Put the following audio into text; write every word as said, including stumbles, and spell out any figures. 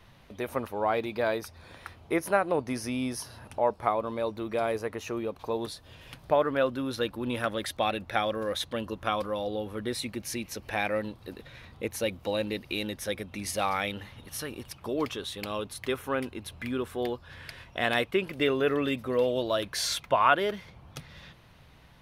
different variety, guys. It's not no disease or powder mildew, guys. I can show you up close. Powder mildew is like when you have like spotted powder or sprinkled powder all over. This you could see it's a pattern. It's like blended in. It's like a design. It's like it's gorgeous, you know. It's different. It's beautiful, and I think they literally grow like spotted.